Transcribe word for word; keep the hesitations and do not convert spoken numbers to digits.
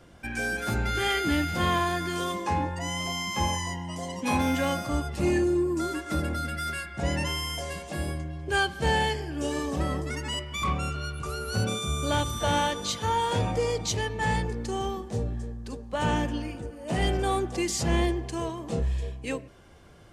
Me ne vado, non gioco più, davvero, la faccia di cemento, tu parli e non ti sento, io